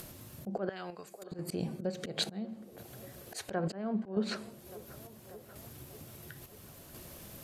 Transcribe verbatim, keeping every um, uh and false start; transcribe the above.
Układają go w pozycji bezpiecznej, sprawdzają puls,